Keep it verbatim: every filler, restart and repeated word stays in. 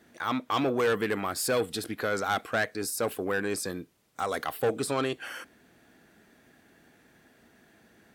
I'm I'm aware of it in myself just because I practice self-awareness and I like I focus on it.